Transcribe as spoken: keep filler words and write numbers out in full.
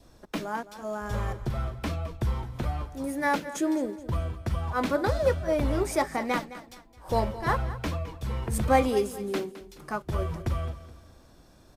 плакала. Не знаю почему. А потом мне появился хомяк. Хомка с болезнью какой-то.